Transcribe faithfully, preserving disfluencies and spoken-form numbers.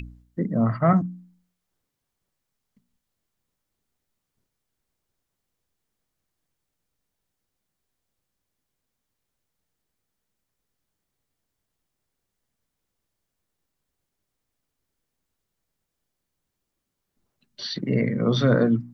Sí, ajá. Sí, o sea, el